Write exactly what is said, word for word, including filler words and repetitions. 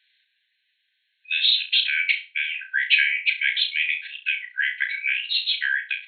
This substantial boundary change makes meaningful demographic analysis very difficult.